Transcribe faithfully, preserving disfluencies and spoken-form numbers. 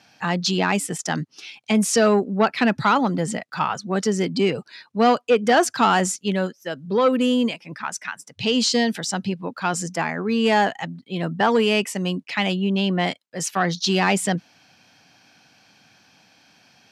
uh, G I system. And so what kind of problem does it cause? What does it do? Well, it does cause, you know, the bloating. It can cause constipation. For some people, it causes diarrhea, you know, belly aches. I mean, kind of you name it as far as G I symptoms.